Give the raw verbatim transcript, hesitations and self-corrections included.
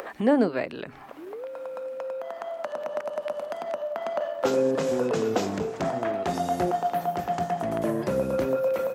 Nos nouvelles.